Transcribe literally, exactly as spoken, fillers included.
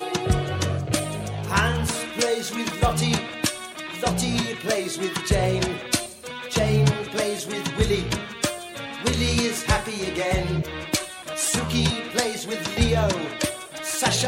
Hans plays with Lottie, Lottie plays with Jane, Jane plays with Willie, Willie is happy again. Suki plays with Leo, Sasha